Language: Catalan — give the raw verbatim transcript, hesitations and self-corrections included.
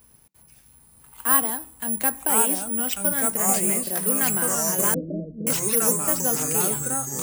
Ara, en cap país no es poden transmetre d'una mà a l'altra més productes dels que hi ha.